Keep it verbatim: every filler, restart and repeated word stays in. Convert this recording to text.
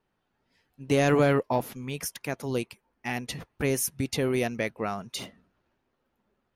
They were of mixed Catholic and Presbyterian background.